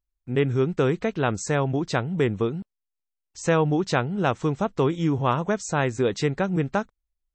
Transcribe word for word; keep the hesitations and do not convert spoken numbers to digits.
nên hướng tới cách làm S E O mũ trắng bền vững. S E O mũ trắng là phương pháp tối ưu hóa website dựa trên các nguyên tắc